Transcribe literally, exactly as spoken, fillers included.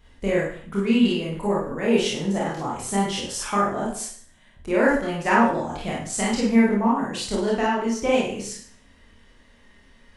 They're greedy in corporations and licentious harlots. The Earthlings outlawed him, sent him here to Mars to live out his days.